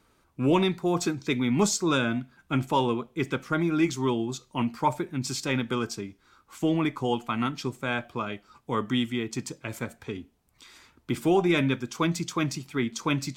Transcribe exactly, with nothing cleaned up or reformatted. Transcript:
One important thing we must learn and follow is the Premier League's rules on profit and sustainability, formerly called Financial Fair Play or abbreviated to F F P. Before the end of the twenty twenty-three twenty